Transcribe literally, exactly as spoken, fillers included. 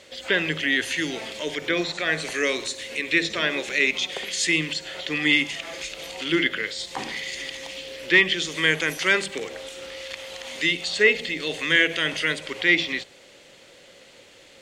Spend nuclear fuel over those kinds of roads in this time of age seems to me ludicrous. Dangers of maritime transport. The safety of maritime transportation is